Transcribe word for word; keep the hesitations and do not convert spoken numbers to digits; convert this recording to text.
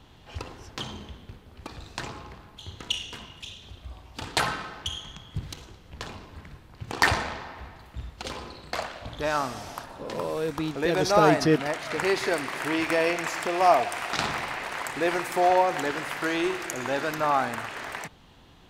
Down. Oh, he'll be eleven devastated. Nine. Match to Hisham, three games to love. eleven four, eleven three, eleven nine.